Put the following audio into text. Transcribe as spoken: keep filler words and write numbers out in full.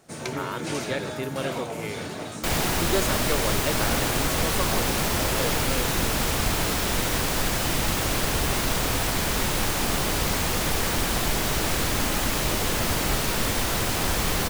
ल्हान भुरग्या खातीर मरे तो खेळ. तुज्या सारक्या व्हडल्या कारणांनी कसो हांव जिखतलों?